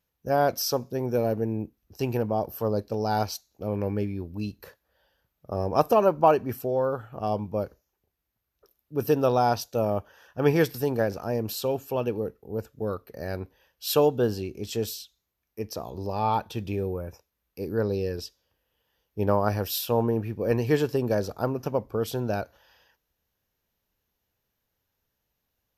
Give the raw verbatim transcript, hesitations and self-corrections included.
that's something that I've been thinking about for like the last, I don't know, maybe a week. Um, I thought about it before, um, but within the last, uh, I mean, here's the thing, guys. I am so flooded with, with work and so busy. It's just, it's a lot to deal with. It really is. You know, I have so many people. And here's the thing, guys. I'm the type of person that